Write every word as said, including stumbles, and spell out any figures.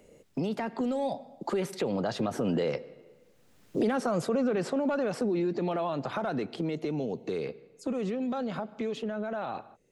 に択のクエスチョンを出しますんで、皆さんそれぞれその場ではすぐ言うてもらわんと腹で決めてもうて、それを順番に発表しながら